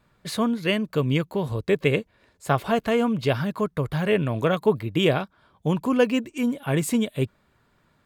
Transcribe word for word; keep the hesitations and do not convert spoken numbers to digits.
ᱥᱚᱱ ᱨᱮᱱ ᱠᱟᱹᱢᱤᱭᱟᱹ ᱠᱚ ᱦᱚᱛᱮᱛᱮ ᱥᱟᱯᱷᱟᱭ ᱛᱟᱭᱚᱢ ᱡᱟᱦᱟᱸᱭ ᱠᱚ ᱴᱚᱴᱷᱟ ᱨᱮ ᱱᱚᱝᱨᱟ ᱠᱚ ᱜᱤᱰᱤᱭᱟ ᱩᱱᱠᱩ ᱞᱟᱹᱜᱤᱫ ᱤᱧ ᱟᱹᱲᱤᱥᱤᱧ ᱟᱹᱭᱠᱟᱹᱣᱟ ᱾